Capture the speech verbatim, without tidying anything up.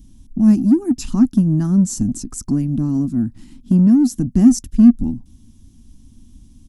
"Why, you are talking nonsense," exclaimed Oliver. "He knows the best people."